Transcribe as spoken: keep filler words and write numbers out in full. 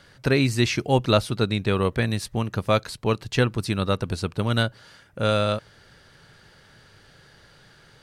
treizeci și opt la sută dintre europeni spun că fac sport cel puțin o dată pe săptămână.